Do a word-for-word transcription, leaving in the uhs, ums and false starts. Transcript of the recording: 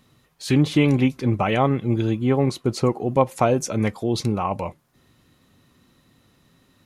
Sünching liegt in Bayern im Regierungsbezirk Oberpfalz an der Großen Laber.